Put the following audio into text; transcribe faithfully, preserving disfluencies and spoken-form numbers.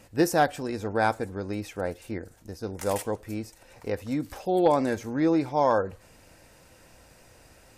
This actually is a rapid release right here, this little Velcro piece. If you pull on this really hard,